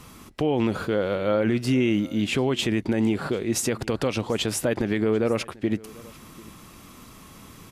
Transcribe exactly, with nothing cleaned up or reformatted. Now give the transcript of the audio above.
полных э, людей, и еще очередь на них из тех, кто тоже хочет встать на беговую дорожку перед